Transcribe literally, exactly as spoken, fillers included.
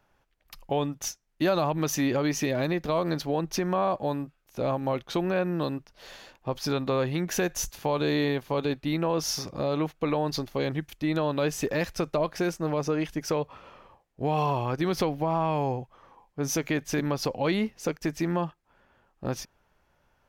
Und ja, da haben wir sie, habe ich sie eingetragen ins Wohnzimmer und da haben wir halt gesungen und habe sie dann da hingesetzt vor die, vor die Dinos, äh, Luftballons und vor ihren Hüpfdino und da ist sie echt so da gesessen und war so richtig so, wow, hat immer so, wow. Und dann sagt jetzt immer so, oi, sagt sie jetzt immer. Und dann